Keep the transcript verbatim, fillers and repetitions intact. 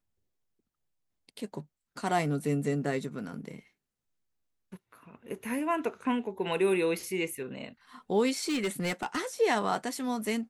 結構辛いの全然大丈夫なんで。そっか。え、台湾とか韓国も料理美味しいですよね。美味しいですね。やっぱアジアは私も全